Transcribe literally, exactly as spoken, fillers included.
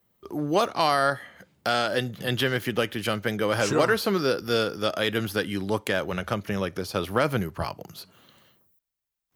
What are uh, and and Jim, if you'd like to jump in, go ahead. Sure. What are some of the, the the items that you look at when a company like this has revenue problems?